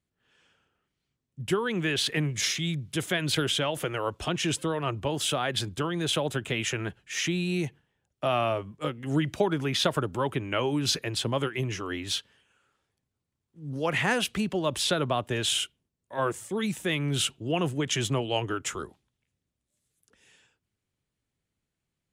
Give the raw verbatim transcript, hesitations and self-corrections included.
During this, and she defends herself, and there are punches thrown on both sides, and during this altercation, she uh, uh, reportedly suffered a broken nose and some other injuries. What has people upset about this are three things, one of which is no longer true.